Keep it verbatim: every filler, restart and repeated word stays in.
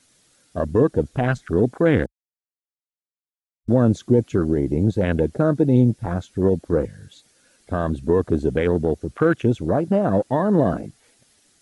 A book of pastoral prayer. One scripture readings and accompanying pastoral prayers. Tom's book is available for purchase right now online